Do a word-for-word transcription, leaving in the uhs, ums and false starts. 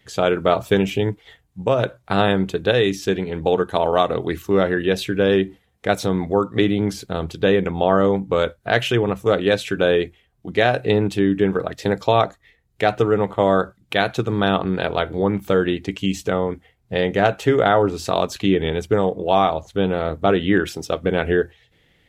excited about finishing. But I am today sitting in Boulder, Colorado. We flew out here yesterday, got some work meetings um, today and tomorrow. But actually, when I flew out yesterday, we got into Denver at like ten o'clock, got the rental car, got to the mountain at like one thirty to Keystone, and got two hours of solid skiing in. It's been a while. It's been uh, about a year since I've been out here.